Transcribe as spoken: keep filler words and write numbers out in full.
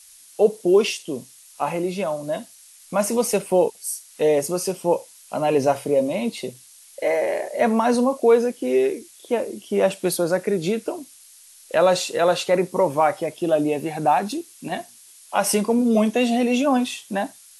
oposto à religião, né? Mas se você for, é, se você for analisar friamente, é, é mais uma coisa que, que, que as pessoas acreditam, elas, elas querem provar que aquilo ali é verdade, né? Assim como muitas religiões, né?